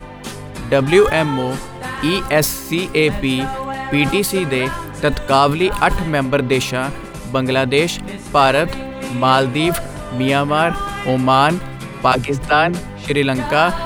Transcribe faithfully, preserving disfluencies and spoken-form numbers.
W M O, E S C ਏ ਪੀ, P T C ਦੇ ਤਤਕਾਵਲੀ ਅੱਠ member ਦੇਸ਼ਾਂ Bangladesh, Bharat, Maldives, Myanmar, Oman, Pakistan, Sri Lanka